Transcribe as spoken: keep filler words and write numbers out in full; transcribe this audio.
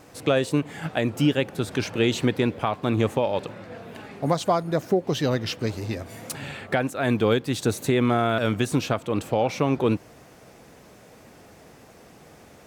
Ausgleichen, ein direktes Gespräch mit den Partnern hier vor Ort. Und was war denn der Fokus Ihrer Gespräche hier? Ganz eindeutig das Thema Wissenschaft und Forschung und